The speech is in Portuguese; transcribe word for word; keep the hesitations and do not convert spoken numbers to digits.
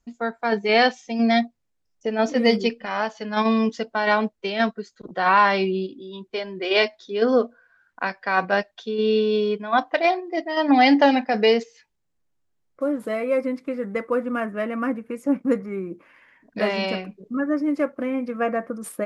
for fazer é assim, né? Se não se Hum, dedicar, se não separar um tempo, estudar e, e entender aquilo, acaba que não aprende, né? Não entra na cabeça. pois é, e a gente que depois de mais velha é mais difícil ainda de da gente É, aprender. Mas a gente aprende, vai dar tudo certo.